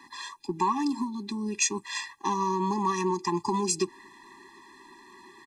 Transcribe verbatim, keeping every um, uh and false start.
Кубань голодуючу, ми маємо там комусь допомогти.